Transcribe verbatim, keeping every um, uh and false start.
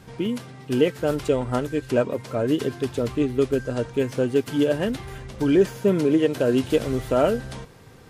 P Lekhram Chauhan के खिलाफ आबकारी एक्ट चौंतीस दो के तहत केस दर्ज किया है। पुलिस से मिली जानकारी के अनुसार